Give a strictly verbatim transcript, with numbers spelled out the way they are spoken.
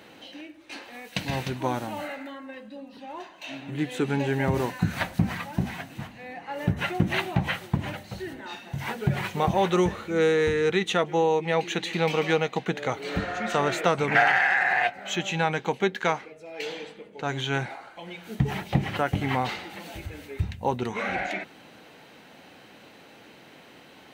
Nowy baran. Mamy dużo. W lipcu będzie miał rok. Ale w ciągu roku, to trzy nawet. Ma odruch y, rycia, bo miał przed chwilą robione kopytka. Całe stado miał przycinane kopytka. Także taki ma odruch.